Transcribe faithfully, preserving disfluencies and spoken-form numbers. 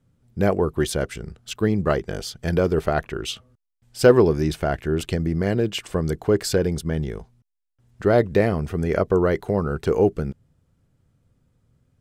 network reception, screen brightness, and other factors. Several of these factors can be managed from the Quick Settings menu. Drag down from the upper right corner to open